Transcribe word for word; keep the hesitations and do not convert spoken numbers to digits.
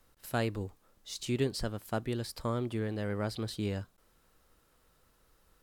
Fable. Students have a fabulous time during their Erasmus year.